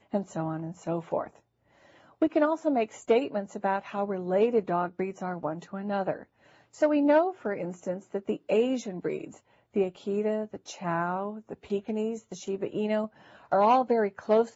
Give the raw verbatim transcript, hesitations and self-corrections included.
and so on and so forth. We can also make statements about how related dog breeds are one to another. So we know, for instance, that the Asian breeds, the Akita, the Chow, the Pekingese, the Shiba Inu, are all very close